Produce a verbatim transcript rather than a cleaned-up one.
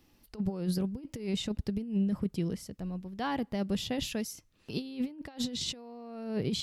тобою зробити, щоб тобі не хотілося там або вдарити, або ще щось. І він каже, що